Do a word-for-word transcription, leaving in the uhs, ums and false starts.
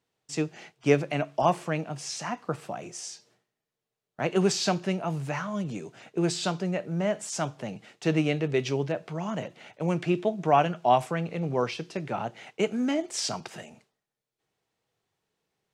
to give an offering of sacrifice, right? It was something of value. It was something that meant something to the individual that brought it. And when people brought an offering in worship to God, it meant something.